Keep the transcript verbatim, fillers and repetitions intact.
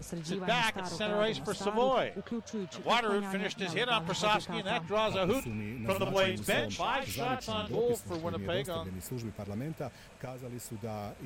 Back at center ice for Savoy. Waterroot finished his hit on Prosovsky, and that draws a hoot from the Blades bench. Five shots on goal for Winnipeg.